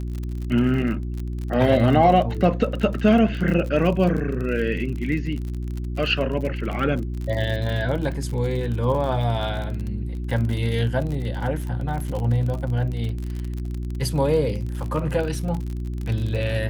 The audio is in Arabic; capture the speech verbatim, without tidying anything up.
امم اه انا اعرف. طب ت- ت- تعرف ر- رابر آه، انجليزي، اشهر رابر في العالم؟ آه، اقول لك اسمه ايه اللي هو آم، كان بيغني، عارف انا عارف الاغنيه اللي هو كان بيغني ايه، اسمه ايه فكرني كده باسمه. ال